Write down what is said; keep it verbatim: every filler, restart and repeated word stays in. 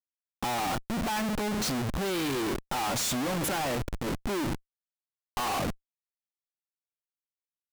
啊，一般都只会啊使用在腹部啊